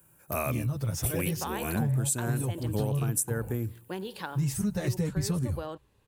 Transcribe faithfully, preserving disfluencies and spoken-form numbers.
Um, y en otras redes, como Audioplanets Therapy. Disfruta este episodio.